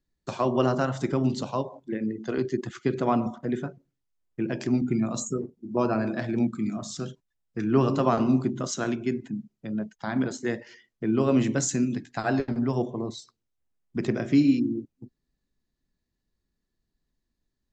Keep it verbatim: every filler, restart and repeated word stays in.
صحاب ولا هتعرف تكون صحاب، لأن طريقة التفكير طبعا مختلفة. الأكل ممكن يأثر، البعد عن الأهل ممكن يأثر. اللغة طبعا ممكن تأثر عليك جدا إنك تتعامل. أصل اللغة مش بس إن أنت تتعلم لغة وخلاص، بتبقى فيه.